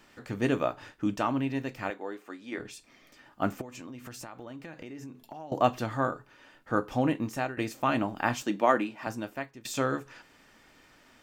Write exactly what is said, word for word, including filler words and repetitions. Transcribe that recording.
Kvitova, who dominated the category for years. Unfortunately for Sabalenka, it isn't all up to her. Her opponent in Saturday's final, Ashley Barty, has an effective serve